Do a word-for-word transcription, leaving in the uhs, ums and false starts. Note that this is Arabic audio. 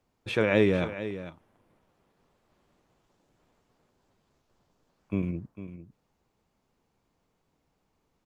شرعية. امم.